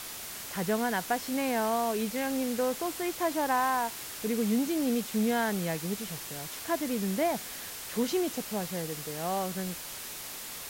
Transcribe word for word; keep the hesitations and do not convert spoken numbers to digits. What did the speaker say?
다정한 아빠시네요. 이주영 님도 소 스윗하셔라. 그리고 윤지 님이 중요한 이야기 해주셨어요. 축하드리는데 조심히 체포하셔야 된대요. 그래서